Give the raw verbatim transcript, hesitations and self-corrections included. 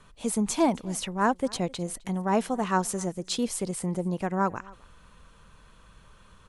His intent was to rob the churches and rifle the houses of the chief citizens of Nicaragua.